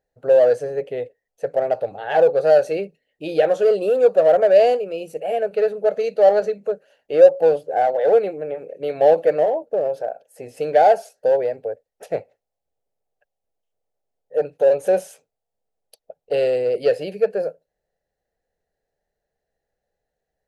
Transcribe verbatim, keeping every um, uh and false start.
a veces de que se ponen a tomar o cosas así, y ya no soy el niño, pues ahora me ven y me dicen, eh, ¿no quieres un cuartito o algo así? Pues, y yo, pues, ah, huevo, ni, ni, ni modo que no, pues, o sea, si, sin gas, todo bien, pues. Entonces, eh, y así, fíjate,